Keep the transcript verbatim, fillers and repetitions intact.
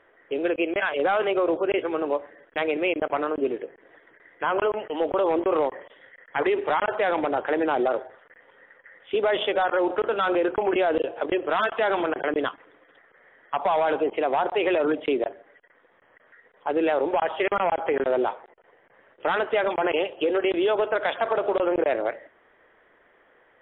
எங்களுக்கு இனிமேல் ஏதாவது நீங்கள் ஒரு உபதேசம் பண்ணுங்க, நாங்கள் இனிமேல் என்ன பண்ணணும்னு சொல்லிட்டு நாங்களும் உங்க கூட வந்துடுறோம் அப்படின்னு பிராணத்தியாகம் பண்ண கிளம்பினா எல்லாரும். ஸ்ரீபாஷ்யக்காரரை விட்டுட்டு நாங்கள் இருக்க முடியாது அப்படின்னு பிராணத்தியாகம் பண்ண கிளம்பினா. அப்போ அவளுக்கு சில வார்த்தைகள் அருள் செய்தார். அதில் ரொம்ப ஆச்சரியமான வார்த்தைகள் அதெல்லாம். பிராணத்தியாகம் பண்ண என்னுடைய வியோகத்தில் கஷ்டப்படக்கூடாதுங்கிறார் அவர்.